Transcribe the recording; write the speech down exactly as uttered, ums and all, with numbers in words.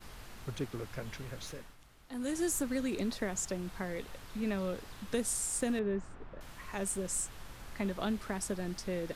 particular country have said. And this is the really interesting part. You know, this synod is, has this kind of unprecedented